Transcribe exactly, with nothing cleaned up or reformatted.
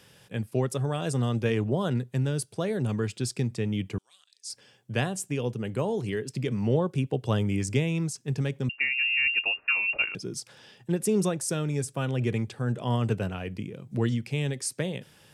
and Forza Horizon on day one, and those player numbers just continued to rise. That's the ultimate goal here, is to get more people playing these games and to make them. And it seems like Sony is finally getting turned on to that idea, where you can expand.